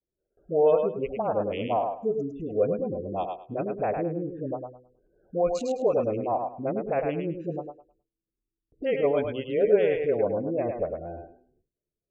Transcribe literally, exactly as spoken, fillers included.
我自己画的眉毛，自己去纹的眉毛，能改变运势吗？我修过的眉毛，能改变运势吗？这个问题绝对是我们面粉们